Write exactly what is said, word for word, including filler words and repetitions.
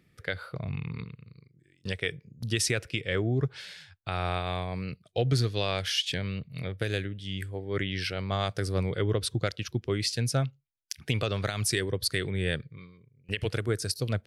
um, nejaké desiatky eur a obzvlášť veľa ľudí hovorí, že má tzv. Európsku kartičku poistenca. Tým pádom v rámci Európskej únie nepotrebuje cestovné